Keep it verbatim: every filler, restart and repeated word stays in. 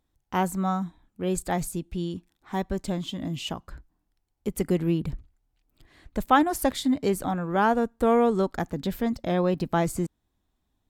Asthma, Raised I C P, Hypertension, and Shock. It's a good read. The final section is on a rather thorough look at the different airway devices